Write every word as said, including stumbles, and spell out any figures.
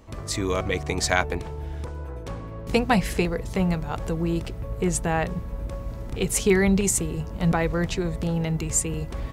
to uh, make things happen. I think my favorite thing about the week is that it's here in D C, and by virtue of being in D C,